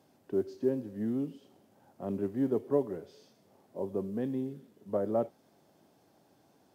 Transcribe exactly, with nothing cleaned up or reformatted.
to exchange views and review the progress of the many bilateral